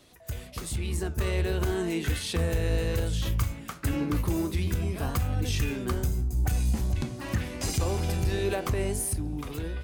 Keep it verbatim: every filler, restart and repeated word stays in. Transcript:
Je suis un pèlerin et je cherche où me conduira le chemin. Les portes de la paix s'ouvrent.